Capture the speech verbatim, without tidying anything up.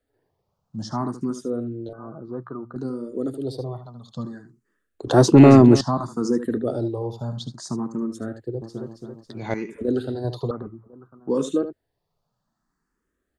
مش هعرف مثلا اذاكر وكده. وانا في اولى ثانوي احنا بنختار يعني، كنت حاسس ان انا امم مش هعرف اذاكر بقى اللي هو فاهم ست سبع تمن ساعات كده، ف- دي حقيقة. فده اللي خلاني ادخل ادبي. واصلا